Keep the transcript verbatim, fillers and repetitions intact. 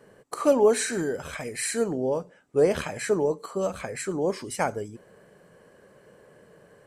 科罗氏海狮螺为海狮螺科海狮螺属下的一个种。